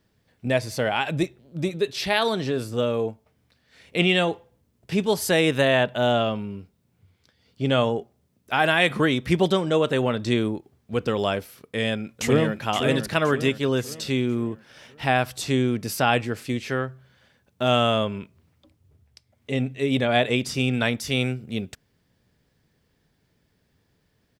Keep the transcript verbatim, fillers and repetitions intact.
necessary. I, the, the the challenges, though, and you know, people say that, um, you know, and I agree. People don't know what they want to do with their life, and true, when you're in college, true, and it's kind of ridiculous true, to true. have to decide your future. Um, in you know, at eighteen, nineteen, you know.